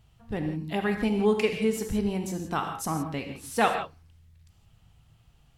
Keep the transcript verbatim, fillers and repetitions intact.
and everything. We'll get his opinions and thoughts on things. So,